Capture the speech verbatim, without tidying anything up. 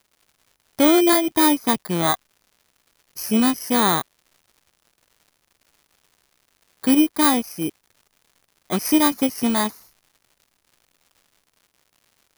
盗難対策をしましょう。繰り返しお知らせします。